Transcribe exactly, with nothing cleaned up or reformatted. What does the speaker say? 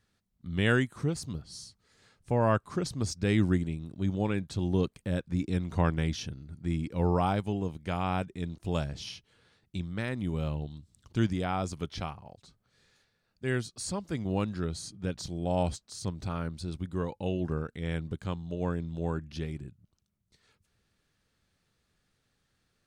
Merry Christmas. For our Christmas Day reading, we wanted to look at the incarnation, the arrival of God in flesh, Emmanuel, through the eyes of a child. There's something wondrous that's lost sometimes as we grow older and become more and more jaded.